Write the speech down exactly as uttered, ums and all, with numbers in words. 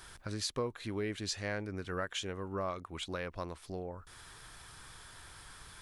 As he spoke, he waved his hand in the direction of a rug which lay upon the floor.